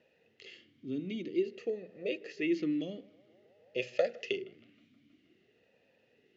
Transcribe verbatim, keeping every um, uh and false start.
The need is to make this more effective.